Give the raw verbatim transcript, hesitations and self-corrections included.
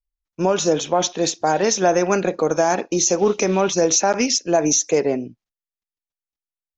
Molts dels vostres pares la deuen recordar i segur que molts dels avis la visqueren.